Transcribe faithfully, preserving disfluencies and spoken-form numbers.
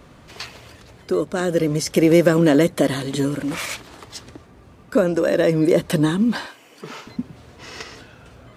Tuo padre mi scriveva una lettera al giorno quando era in Vietnam.